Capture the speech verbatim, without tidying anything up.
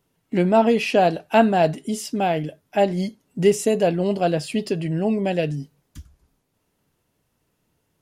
Le maréchal Ahmad Ismail Ali décède à Londres à la suite d'une longue maladie.